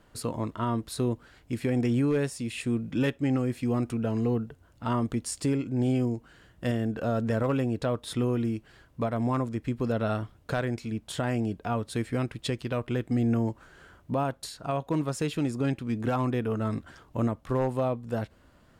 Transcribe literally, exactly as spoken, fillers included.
So on A M P. So if you're in the U S, you should let me know if you want to download A M P. It's still new and uh, they're rolling it out slowly, but I'm one of the people that are currently trying it out. So if you want to check it out, let me know. But our conversation is going to be grounded on an, on a proverb that